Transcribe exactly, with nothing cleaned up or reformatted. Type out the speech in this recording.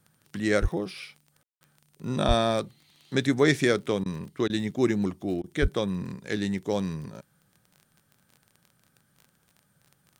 πλοίαρχος να, με τη βοήθεια των, του ελληνικού ρημουλκού και των ελληνικών